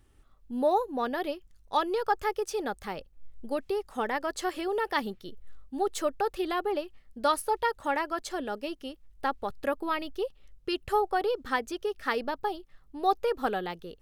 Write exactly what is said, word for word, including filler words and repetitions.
ମୋ ମନରେ ଅନ୍ୟ କଥା କିଛି ନଥାଏ, ଗୋଟିଏ ଖଡ଼ା ଗଛ ହେଉନା କାହିଁକି, ମୁଁ ଛୋଟ ଥିଲାବେଳେ ଦଶଟା ଖଡ଼ା ଗଛ ଲଗେଇକି ତା' ପତ୍ରକୁ ଆଣିକି ପିଠଉ କରି ଭାଜିକି ଖାଇବା ପାଇଁ ମୋତେ ଭଲ ଲାଗେ ।